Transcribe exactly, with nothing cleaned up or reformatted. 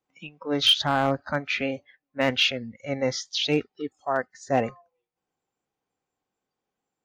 English-style country mansion in a stately park setting.